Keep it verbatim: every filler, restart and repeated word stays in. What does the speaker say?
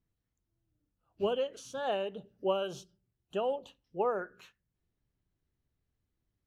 What it said was, don't work